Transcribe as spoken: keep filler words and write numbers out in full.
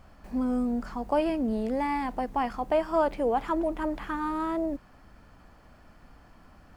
มึงเขาก็อย่างนี้แหละปล่อยๆเขาไปเถอะถือว่าทำบุญทำทาน